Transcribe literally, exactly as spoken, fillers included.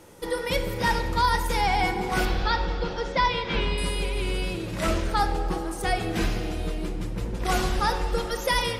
والخط حسيني والخط حسيني